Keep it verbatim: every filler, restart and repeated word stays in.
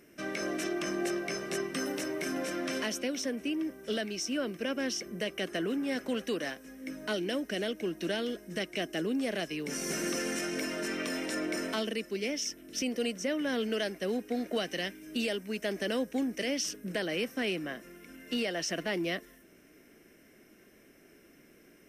Esteu sentint l'emissió en proves de Catalunya Cultura, el nou canal cultural de Catalunya Ràdio. Al Ripollès, sintonitzeu-la al noranta-u punt quatre i al vuitanta-nou punt tres de la F M. I a la Cerdanya,